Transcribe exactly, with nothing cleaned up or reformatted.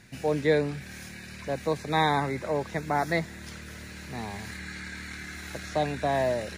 bồn dương là tô na video khem bát đây nè thật xanh tại